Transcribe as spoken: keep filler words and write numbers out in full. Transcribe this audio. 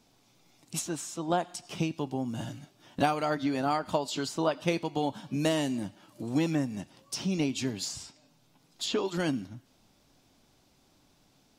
He says, select capable men. And I would argue in our culture, select capable men, women, teenagers, children.